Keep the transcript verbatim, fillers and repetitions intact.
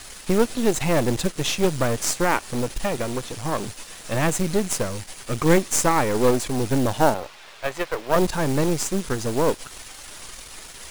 He lifted his hand and took the shield by its strap from the peg on which it hung, and as he did so, a great sigh arose from within the hall, as if at one time many sleepers awoke.